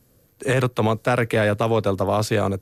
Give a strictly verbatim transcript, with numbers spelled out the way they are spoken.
ehdottoman tärkeä ja tavoiteltava asia on, että